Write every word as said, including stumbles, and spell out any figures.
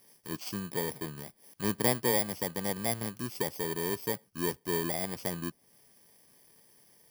el cinco de junio. Muy pronto vamos a tener más noticias sobre eso y este, la vamos a invitar.